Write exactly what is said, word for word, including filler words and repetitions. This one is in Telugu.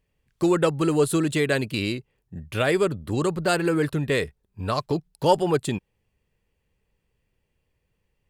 ఎక్కువ డబ్బులు వసూలు చేయడానికి డ్రైవర్ దూరపు దారిలో వెళ్తుంటే నాకు కోపమొచ్చింది.